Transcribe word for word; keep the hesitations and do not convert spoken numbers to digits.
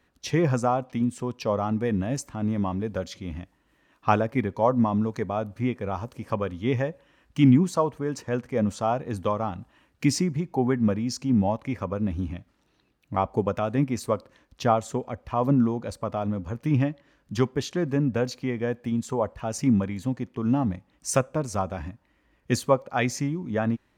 छह हजार तीन सौ चौरानवे नए स्थानीय मामले दर्ज किए हैं। हालांकि रिकॉर्ड मामलों के बाद भी एक राहत की खबर यह है कि न्यू साउथ वेल्स हेल्थ के अनुसार इस दौरान किसी भी कोविड मरीज की मौत की खबर नहीं है। आपको बता दें कि इस वक्त चार सौ अट्ठावन लोग अस्पताल में भर्ती हैं, जो पिछले दिन दर्ज किए गए तीन सौ अट्ठासी मरीजों की तुलना में सत्तर ज्यादा हैं। इस वक्त आईसीयू यानी